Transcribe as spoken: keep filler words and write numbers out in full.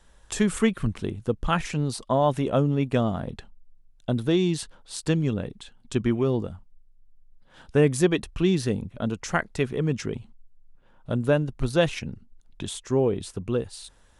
Too frequently the passions are the only guide, and these stimulate to bewilder. They exhibit pleasing and attractive imagery, and then the possession destroys the bliss.